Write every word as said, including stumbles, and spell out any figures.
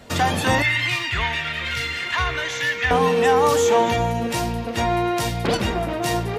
战最英勇，他们是渺渺熊。